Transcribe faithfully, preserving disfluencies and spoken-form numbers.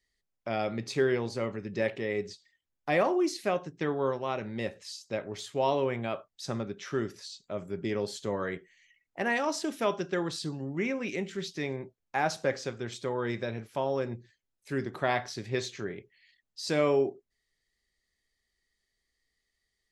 uh, materials over the decades, I always felt that there were a lot of myths that were swallowing up some of the truths of the Beatles story. And I also felt that there were some really interesting aspects of their story that had fallen through the cracks of history. So